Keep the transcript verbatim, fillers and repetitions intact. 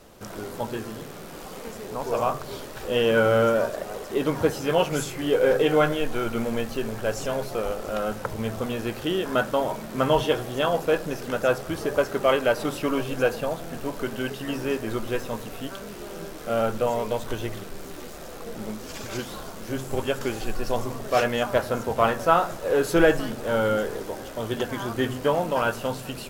de fantasy. Non, ça va. Et, euh, et donc précisément, je me suis euh, éloigné de, de mon métier, donc la science, euh, pour mes premiers écrits. Maintenant, maintenant, j'y reviens en fait, mais ce qui m'intéresse plus, c'est presque parler de la sociologie de la science plutôt que d'utiliser des objets scientifiques euh, dans, dans ce que j'écris. Donc, juste, juste pour dire que j'étais sans doute pas la meilleure personne pour parler de ça. Euh, cela dit, euh, bon, je pense que je vais dire quelque chose d'évident, dans la science-fiction,